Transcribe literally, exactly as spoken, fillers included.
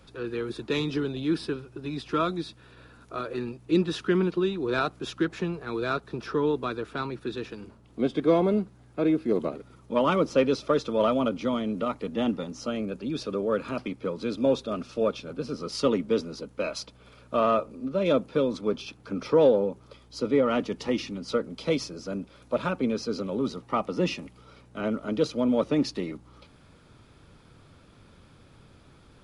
Uh, there is a danger in the use of these drugs uh, in indiscriminately, without prescription, and without control by their family physician. Mister Gorman, how do you feel about it? Well, I would say this. First of all, I want to join Doctor Denver in saying that the use of the word happy pills is most unfortunate. This is a silly business at best. Uh, they are pills which control severe agitation in certain cases, and but happiness is an elusive proposition. And, and just one more thing, Steve.